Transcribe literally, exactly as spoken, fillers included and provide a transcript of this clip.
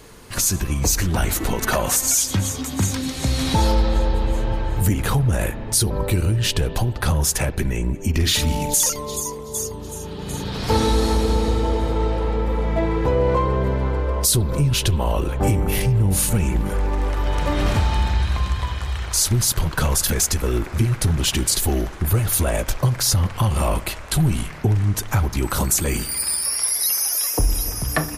sechsunddreissig Live-Podcasts. Willkommen zum grössten Podcast-Happening in der Schweiz. Zum ersten Mal im Kino Frame. Swiss Podcast Festival wird unterstützt von RefLab, A X A Arag, T U I und Audiokanzlei.